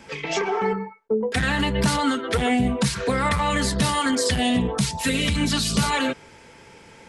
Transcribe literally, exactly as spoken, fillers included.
Panic on the brain, we're all just gone insane. Things are starting.